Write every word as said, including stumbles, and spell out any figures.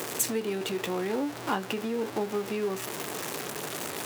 this video tutorial, I'll give you an overview of